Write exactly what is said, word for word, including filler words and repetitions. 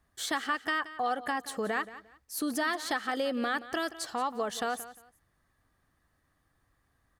शाहका अर्का छोरा सुजा शाहले मात्र छ वर्ष